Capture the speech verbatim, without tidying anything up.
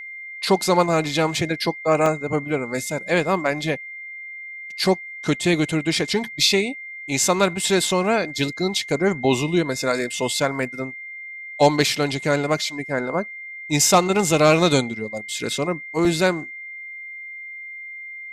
Çok zaman harcayacağım şeyleri çok daha rahat yapabiliyorum vesaire. Evet ama bence çok kötüye götürdüğü şey. Çünkü bir şeyi insanlar bir süre sonra cılkını çıkarıyor ve bozuluyor. Mesela diyelim sosyal medyanın on beş yıl önceki haline bak, şimdiki haline bak. İnsanların zararına döndürüyorlar bir süre sonra. O yüzden